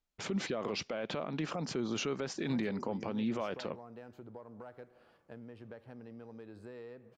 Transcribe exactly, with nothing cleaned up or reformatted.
fünf Jahre später an die französische Westindien-Kompanie weiter.